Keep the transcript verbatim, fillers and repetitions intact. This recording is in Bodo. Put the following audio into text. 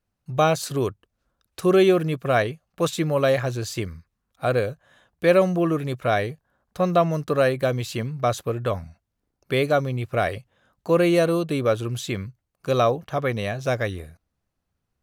बास रुट: थुरैयूरनिफ्राय पचीमलाई हाजोसिम आरो पेरम्बलूरनिफ्राय थन्डामन्तुरई गामिसिम बासफोर दं। बे गामिनिफ्राय करैयारू दैबाज्रुमसिम गोलाव थाबायनाया जागायो।